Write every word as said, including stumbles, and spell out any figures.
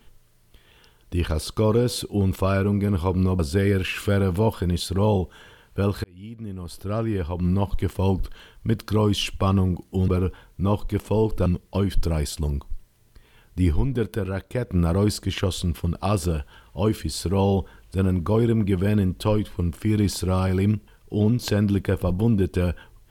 Die Chaskores und Feierungen haben noch eine sehr schwere Woche in Israel, welche Jiden in Australien haben noch gefolgt mit Großspannung und noch gefolgt an Aufdreißlung. Die hunderte Raketen herausgeschossen von Gaza auf Israel sind ein geurem Gewinn in Tod von vier Israelim und sämtliche Verwundete